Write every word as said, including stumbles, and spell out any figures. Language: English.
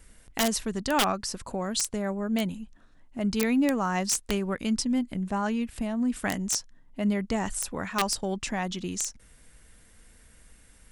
As for the dogs, of course, there were many, and during their lives they were intimate and valued family friends, and their deaths were household tragedies.